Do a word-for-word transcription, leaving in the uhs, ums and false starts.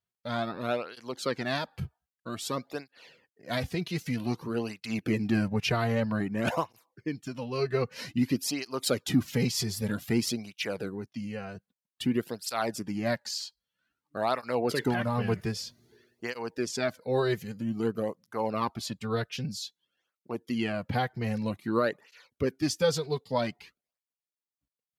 I don't know, it looks like an app or something. I think if you look really deep into, which I am right now, into the logo, you could see it looks like two faces that are facing each other with the uh, two different sides of the X. Or I don't know what's like going Pac-Man. on with this. Yeah, with this F, or if they're going opposite directions with the uh, Pac-Man look, you're right. But this doesn't look like